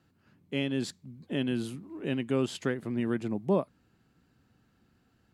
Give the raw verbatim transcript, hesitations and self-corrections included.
and is and is and it goes straight from the original book.